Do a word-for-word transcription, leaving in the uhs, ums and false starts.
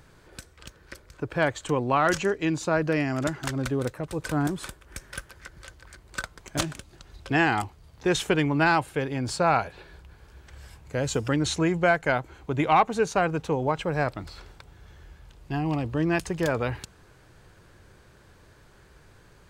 the packs to a larger inside diameter. I'm going to do it a couple of times. Okay. Now, this fitting will now fit inside. Okay, so bring the sleeve back up with the opposite side of the tool. Watch what happens. Now when I bring that together,